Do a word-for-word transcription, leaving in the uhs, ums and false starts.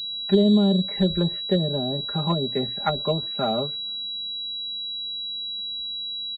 Ble mae'r cyfleusterau cyhoeddus agosaf?